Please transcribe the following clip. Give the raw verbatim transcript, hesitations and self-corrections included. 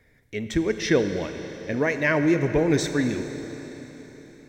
into a chill one. And right now we have a bonus for you.